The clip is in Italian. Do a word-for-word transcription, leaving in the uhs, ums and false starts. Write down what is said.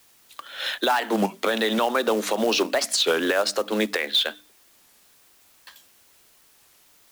L'album prende il nome da un famoso best seller statunitense.